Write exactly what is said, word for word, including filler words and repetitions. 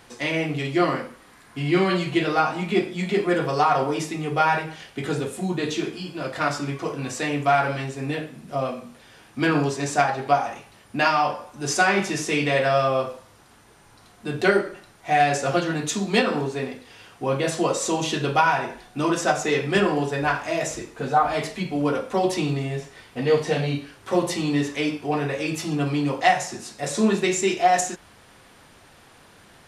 and your urine. Your urine, you get a lot, you get you get rid of a lot of waste in your body because the food that you're eating are constantly putting the same vitamins and um, minerals inside your body. Now, the scientists say that uh, the dirt has one hundred two minerals in it. Well, guess what? So should the body. Notice I said minerals and not acid, because I'll ask people what a protein is, and they'll tell me protein is eight, one of the eighteen amino acids. As soon as they say acid,